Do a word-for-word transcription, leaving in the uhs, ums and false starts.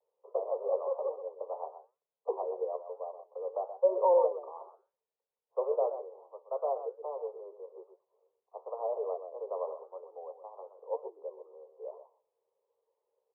Vähän hienoa sanoa, vähän, vähän yliampuvaa, mutta tota, ei ollenkaan. Se on hyvä niin, mutta mä pääsin, pääsin niihin siis ehkä vähän eri, eri tavalla kuin moni muu, että mähän olen opiskellut niitä.